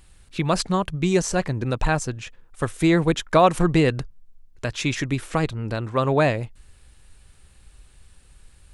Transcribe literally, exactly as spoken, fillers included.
She must not be a second in the passage, for fear which God forbid, that she should be frightened and run away.